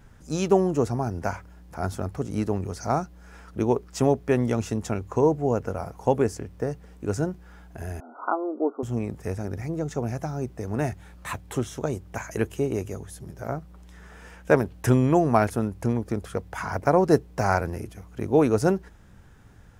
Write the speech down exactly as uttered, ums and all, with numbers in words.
이동조사만 한다. 단순한 토지 이동조사. 그리고 지목 변경 신청을 거부하더라. 거부했을 때 이것은 항고 소송이 대상이 되는 행정처분에 해당하기 때문에 다툴 수가 있다. 이렇게 얘기하고 있습니다. 그 다음에 등록 말소는 등록된 토지가 바다로 됐다는 얘기죠. 그리고 이것은